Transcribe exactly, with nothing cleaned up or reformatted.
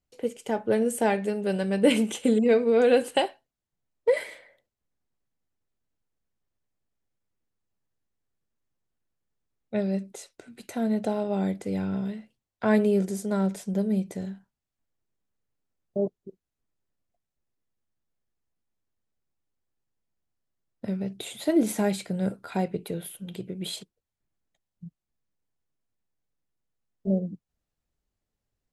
Pet kitaplarını sardığım döneme denk geliyor bu arada. Evet, bu bir tane daha vardı ya. Aynı yıldızın altında mıydı? Evet, düşünsene lise aşkını kaybediyorsun gibi bir şey. Evet.